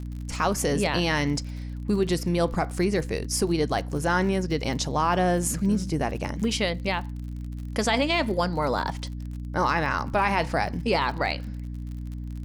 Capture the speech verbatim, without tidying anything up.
houses yeah. and we would just meal prep freezer foods. So we did like lasagnas, we did enchiladas. Mm-hmm. We need to do that again. We should, yeah. Because I think I have one more left. Oh, I'm out. But I had Fred. Yeah, right.